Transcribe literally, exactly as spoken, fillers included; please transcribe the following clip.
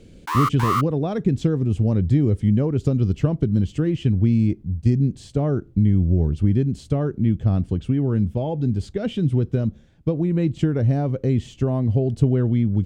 which is what a lot of conservatives want to do. If you noticed, under the Trump administration, we didn't start new wars. We didn't start new conflicts. We were involved in discussions with them, but we made sure to have a stronghold to where we, we